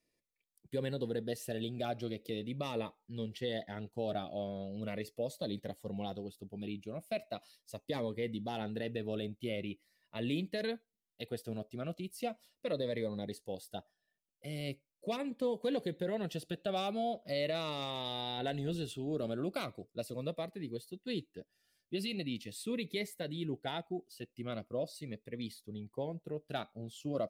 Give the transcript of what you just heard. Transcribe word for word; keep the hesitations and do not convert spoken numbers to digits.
più o meno dovrebbe essere l'ingaggio che chiede Dybala. Non c'è ancora oh, una risposta. L'Inter ha formulato questo pomeriggio un'offerta. Sappiamo che Dybala andrebbe volentieri all'Inter e questa è un'ottima notizia, però deve arrivare una risposta. E quanto, quello che però non ci aspettavamo era la news su Romelu Lukaku, la seconda parte di questo tweet. Yasin dice: su richiesta di Lukaku settimana prossima è previsto un incontro tra un suo